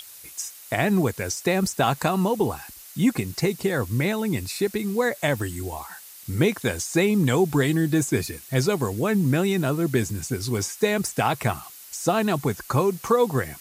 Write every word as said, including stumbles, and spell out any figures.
And with the Stamps dot com mobile app, you can take care of mailing and shipping wherever you are. Make the same no-brainer decision as over one million other businesses with Stamps dot com. Sign up with code PROGRAM